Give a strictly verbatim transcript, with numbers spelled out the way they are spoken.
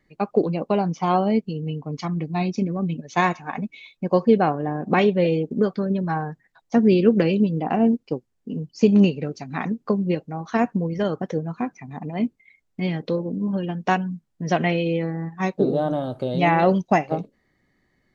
các cụ nhỡ có làm sao ấy thì mình còn chăm được ngay, chứ nếu mà mình ở xa chẳng hạn ấy thì có khi bảo là bay về cũng được thôi, nhưng mà chắc gì lúc đấy mình đã kiểu ừ, xin nghỉ rồi chẳng hạn, công việc nó khác, múi giờ các thứ nó khác chẳng hạn đấy, nên là tôi cũng hơi lăn tăn. Dạo này ờ, hai Thực cụ ra là cái nhà ông khỏe không? cái